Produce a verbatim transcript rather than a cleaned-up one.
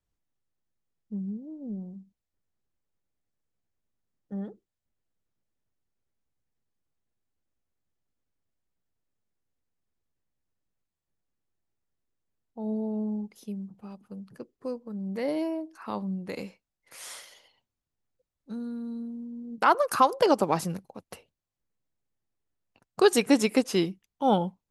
음, 응? 어, 김밥은 끝부분인데, 가운데. 음, 나는 가운데가 더 맛있는 것 같아. 그지, 그지, 그지. 어.